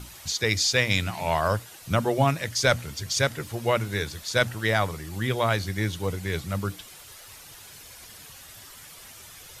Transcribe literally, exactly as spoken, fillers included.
stay sane are, number one, acceptance. Accept it for what it is. Accept reality. Realize it is what it is. Number two,